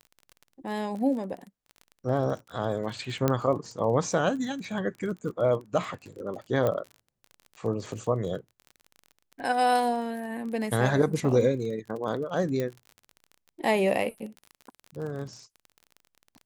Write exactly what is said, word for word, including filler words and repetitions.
موهومة بقى. لا لا عادي، ما اشتكيش منها خالص، او بس عادي يعني، في حاجات كده بتبقى بتضحك يعني، انا بحكيها فور فور فن يعني. اه ربنا يعني هي يساعدك حاجات ان مش شاء الله. مضايقاني يعني، فاهم حاجة عادي يعني. ايوه ايوه. بس